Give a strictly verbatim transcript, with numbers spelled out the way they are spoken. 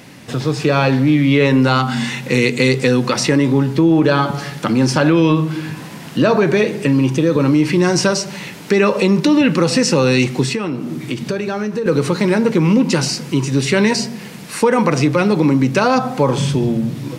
Social, vivienda, eh, eh, educación y cultura, también salud, la O P P, el Ministerio de Economía y Finanzas, pero en todo el proceso de discusión, históricamente, lo que fue generando es que muchas instituciones fueron participando como invitadas por su